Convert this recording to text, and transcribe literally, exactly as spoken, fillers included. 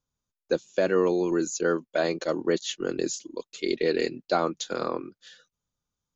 The Federal Reserve Bank of Richmond is located in downtown.